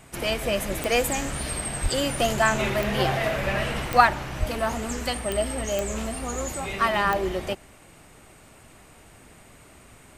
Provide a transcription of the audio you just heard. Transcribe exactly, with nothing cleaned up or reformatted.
Ustedes se desestresen y tengan un buen día. Cuarto, que los alumnos del colegio le den un mejor uso a la biblioteca.